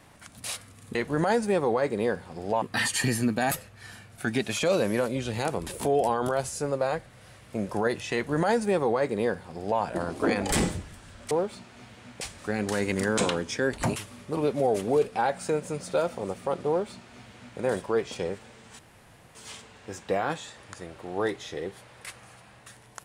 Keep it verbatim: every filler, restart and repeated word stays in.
It reminds me of a Wagoneer a lot. Ashtrays in the back. Forget to show them. You don't usually have them. Full armrests in the back. In great shape. Reminds me of a Wagoneer a lot. Or a Grand Grand Wagoneer or a Cherokee. A little bit more wood accents and stuff on the front doors. And they're in great shape. This dash is in great shape.